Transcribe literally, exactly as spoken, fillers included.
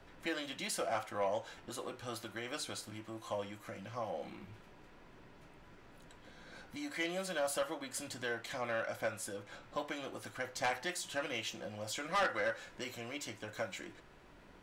Failing to do so, after all, is what would pose the gravest risk to the people who call Ukraine home. The Ukrainians are now several weeks into their counter-offensive, hoping that with the correct tactics, determination, and Western hardware, they can retake their country.